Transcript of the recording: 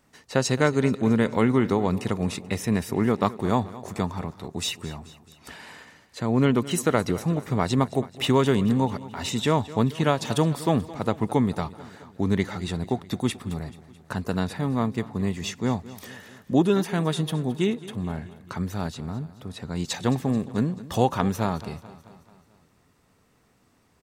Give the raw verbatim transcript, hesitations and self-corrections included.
자, 제가 그린 오늘의 얼굴도 원키라 공식 에스엔에스 올려놨고요. 구경하러 또 오시고요. 자, 오늘도 키스라디오 선곡표 마지막 곡 비워져 있는 거 아시죠? 원키라 자정송 받아볼 겁니다. 오늘이 가기 전에 꼭 듣고 싶은 노래 간단한 사연과 함께 보내주시고요. 모든 사연과 신청곡이 정말 감사하지만 또 제가 이 자정송은 더 감사하게